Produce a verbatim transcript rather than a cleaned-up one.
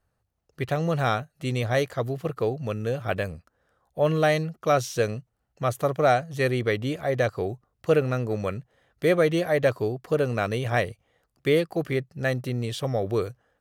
बिथांमोनहा दिनैहाय खाबुफोरखौ मोननो हादों अनलाइन क्लासजों मास्टारफ्रा जेरैबायदि आयदाखौ फोरोंनांगौमोन बेबायदि आयदाखौ फोरोंनानैहाय बे कभिड नाइनटिइन नि समावबो